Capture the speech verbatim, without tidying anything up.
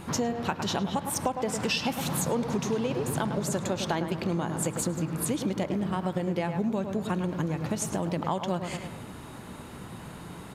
praktisch am Hotspot des Geschäfts- und Kulturlebens am Ostertor Steinweg Nummer sechsundsiebzig mit der Inhaberin der Humboldt-Buchhandlung Anja Köster und dem Autor